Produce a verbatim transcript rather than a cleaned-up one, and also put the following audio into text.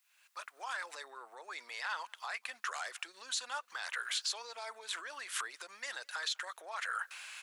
But while they were rowing me out, I contrived to loosen up matters so that I was really free the minute I struck water.